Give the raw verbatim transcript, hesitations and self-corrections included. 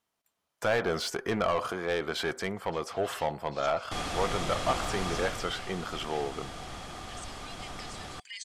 Tijdens de inaugurele zitting van het Hof van vandaag worden de achttien rechters ingezworen.